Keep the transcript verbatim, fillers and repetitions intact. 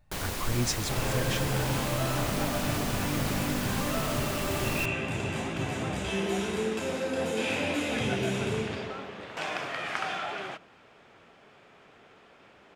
I praise his perfection.